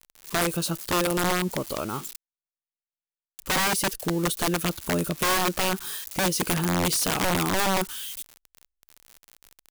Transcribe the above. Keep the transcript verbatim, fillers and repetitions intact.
Poika sattui olemaan kotona. Poliisit kuulustelivat poikapuolelta, tiesikö hän missä Anna on,